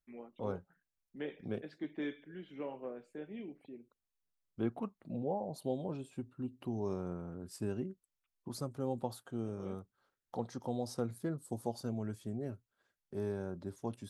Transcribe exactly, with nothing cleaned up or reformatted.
moi, tu Ouais. vois. Mais Mais, est-ce que tu es plus genre euh, série ou film? mais écoute, moi, en ce moment, je suis plutôt euh, série, tout simplement parce que Ouais. euh, quand tu commences à le film, faut forcément le finir. Et euh, des fois, tu